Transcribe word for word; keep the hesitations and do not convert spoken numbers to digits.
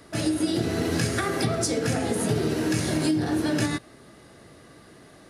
Crazy, I got you crazy. You love my